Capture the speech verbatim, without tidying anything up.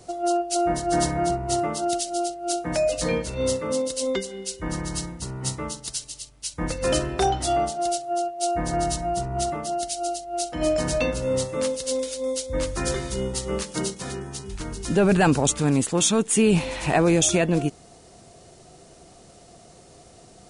Dobar dan, poštovani slušalci. Evo još jednog